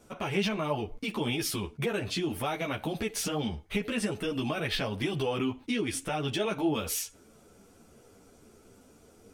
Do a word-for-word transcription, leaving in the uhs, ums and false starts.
regional e com isso garantiu vaga na competição, representando Marechal Deodoro e o estado de Alagoas.